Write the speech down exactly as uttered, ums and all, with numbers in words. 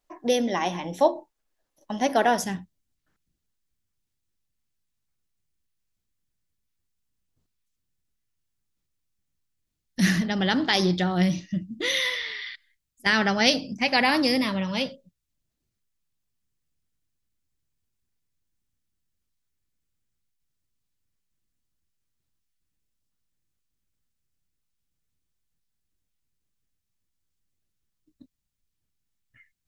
đem lại hạnh phúc. Ông thấy câu đó là sao? Đâu mà lắm tay gì trời. Sao đồng ý? Thấy câu đó như thế nào mà đồng ý?